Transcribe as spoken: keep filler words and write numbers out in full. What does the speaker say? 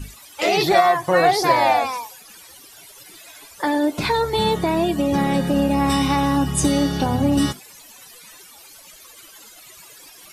Asia Versus. Oh, tell me, baby, why did I have to fall in?